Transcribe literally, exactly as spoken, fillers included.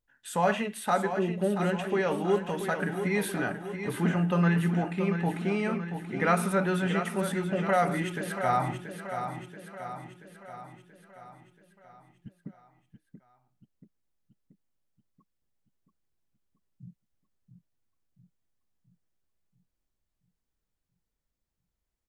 Só a gente sabe Só a o gente quão sabe grande foi a quão luta, grande o foi a luta, o sacrifício, né? Eu sacrifício, fui né? juntando ali Eu de fui pouquinho juntando em ali de pouquinho pouquinho em e pouquinho, graças a Deus a e gente graças a conseguiu Deus a gente comprar à conseguiu vista esse comprar à carro. vista esse carro.